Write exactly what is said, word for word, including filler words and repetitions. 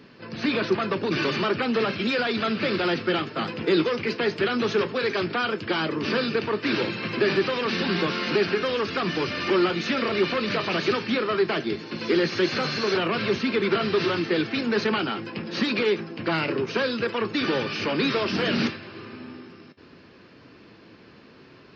Siga sumando puntos, marcando la quiniela y mantenga la esperanza. El gol que está esperando se lo puede cantar Carrusel Deportivo. Desde todos los puntos, desde todos los campos, con la visión radiofónica para que no pierda detalle. El espectáculo de la radio sigue vibrando durante el fin de semana. Sigue Carrusel Deportivo, Sonido Ser.